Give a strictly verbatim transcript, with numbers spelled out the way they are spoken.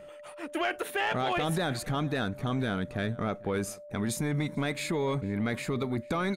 Do I have to fan, All right, boys? calm down. Just calm down. Calm down, okay? All right, boys. And we just need to make sure, we need to make sure that we don't